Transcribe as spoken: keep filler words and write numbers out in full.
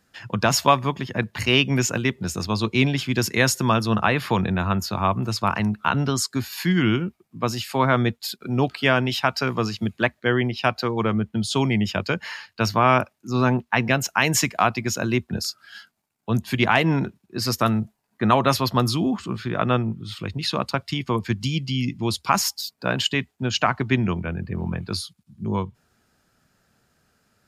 Und das war wirklich ein prägendes Erlebnis. Das war so ähnlich wie das erste Mal so ein iPhone in der Hand zu haben. Das war ein anderes Gefühl, was ich vorher mit Nokia nicht hatte, was ich mit BlackBerry nicht hatte oder mit einem Sony nicht hatte. Das war sozusagen ein ganz einzigartiges Erlebnis. Und für die einen ist es dann genau das, was man sucht, und für die anderen ist es vielleicht nicht so attraktiv, aber für die, die, wo es passt, da entsteht eine starke Bindung dann in dem Moment. Das nur